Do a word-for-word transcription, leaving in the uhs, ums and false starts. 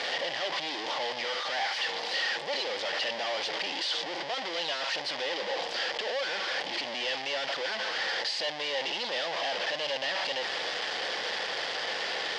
and help you hone your craft. Videos are ten dollars a piece, with bundling options available. To order, you can D M me on Twitter, send me an email at a pen and a napkin at